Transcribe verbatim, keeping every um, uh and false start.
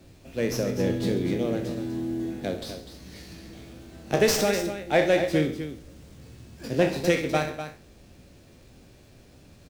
place out there too, you know what I mean? Helps. At this time, I'd like to, I'd like to take it back